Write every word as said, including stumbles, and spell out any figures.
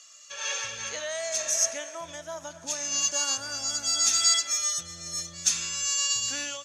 ¿Crees que no me daba cuenta?